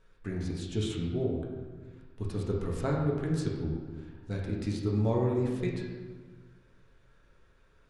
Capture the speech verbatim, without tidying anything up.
brings its just reward, but of the profounder principle that it is the morally fit.